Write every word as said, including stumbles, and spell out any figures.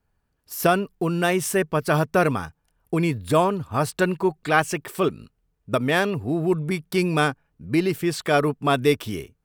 सन् उन्नाइस सय पचहत्तरमा उनी John हस्टनको classic film the man who would be किङमा बिली फिसका रूपमा देखिए।